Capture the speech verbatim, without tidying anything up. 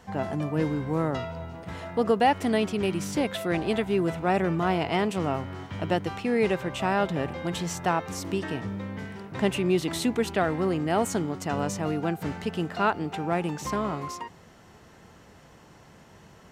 and the way we were. We'll go back to nineteen eighty-six for an interview with writer Maya Angelou about the period of her childhood when she stopped speaking. Country music superstar Willie Nelson will tell us how he went from picking cotton to writing songs.